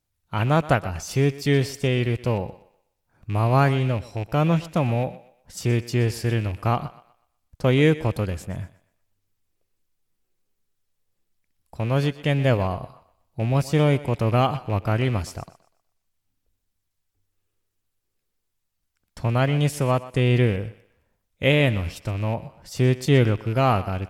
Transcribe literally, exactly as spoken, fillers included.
あなたが集中していると、周りの他の人も集中するのかということですね。この実験では面白いことが分かりました。隣に座っている A の人の集中力が上がる